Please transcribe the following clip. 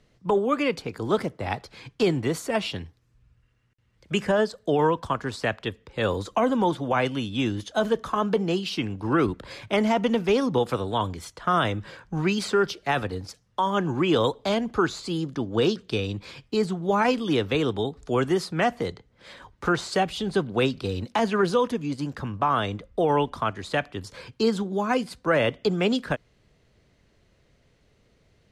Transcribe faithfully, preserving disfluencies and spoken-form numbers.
But we're going to take a look at that in this session. Because oral contraceptive pills are the most widely used of the combination group and have been available for the longest time, research evidence on real and perceived weight gain is widely available for this method. Perceptions of weight gain as a result of using combined oral contraceptives is widespread in many countries.